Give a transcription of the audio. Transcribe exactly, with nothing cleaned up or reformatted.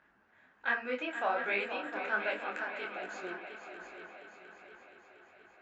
I'm waiting for Rayford to come back from Khatib soon.